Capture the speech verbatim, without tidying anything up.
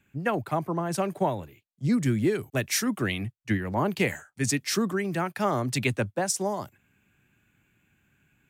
No compromise on quality. You do you. Let TruGreen do your lawn care. Visit True Green dot com to get the best lawn.